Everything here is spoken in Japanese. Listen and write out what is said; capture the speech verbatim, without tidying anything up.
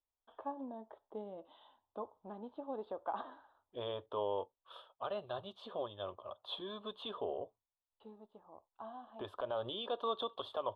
わかんなくて、ど、何地方でしょうか？ えーと、あれ何地方になるのかな？中部地方中部地方。ああ、はい。ですかね。あの新潟のちょっと下の